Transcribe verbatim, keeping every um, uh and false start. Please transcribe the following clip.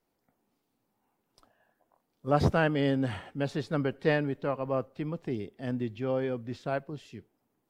Last time in message number ten, we talked about Timothy and the joy of discipleship.